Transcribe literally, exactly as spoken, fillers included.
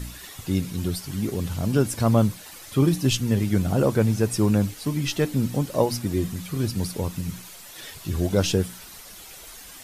den Industrie- und Handelskammern, touristischen Regionalorganisationen sowie Städten und ausgewählten Tourismusorten. Die Hoga-Chef